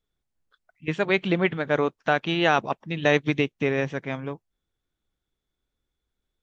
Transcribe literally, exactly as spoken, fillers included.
ये सब एक लिमिट में करो ताकि आप अपनी लाइफ भी देखते रह सके हम लोग।